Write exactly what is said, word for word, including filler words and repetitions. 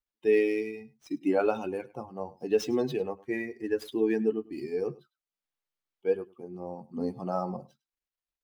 de si tira las alertas o no. Ella sí mencionó que ella estuvo viendo los videos, pero pues no, no dijo nada más.